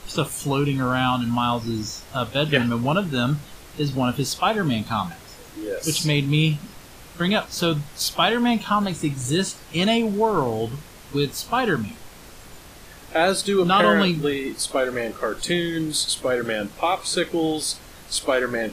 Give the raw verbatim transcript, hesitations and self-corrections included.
stuff floating around in Miles's uh, bedroom, yeah. and one of them is one of his Spider-Man comics, yes. which made me bring up. So Spider-Man comics exist in a world with Spider-Man. As do apparently Not only Spider-Man cartoons, Spider-Man popsicles, Spider-Man